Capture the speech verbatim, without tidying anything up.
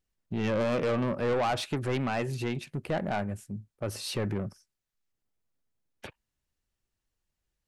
E eu, eu, não, eu acho que vem mais gente do que a Gaga, assim, pra assistir a Beyoncé.